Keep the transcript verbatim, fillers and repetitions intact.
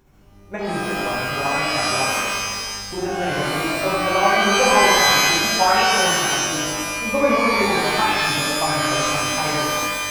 แม่งรู้สึกว่าทะเลาะกันแบบว่ากูจะเหนื่อยเออทะเลาะกันมึงก็โทรหากูคว้าโทรหากูมึงก็ไม่รู้จะอยู่กับใครอยู่กับใครอยู่กับใคร